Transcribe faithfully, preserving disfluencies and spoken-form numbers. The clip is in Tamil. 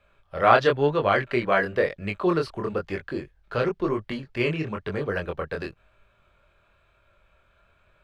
ராஜபோக வாழ்க்கை வாழ்ந்த நிக்கோலஸ் குடும்பத்திற்கு கறுப்பு ரொட்டி, தேநீர் மட்டுமே வழங்கப்பட்டது.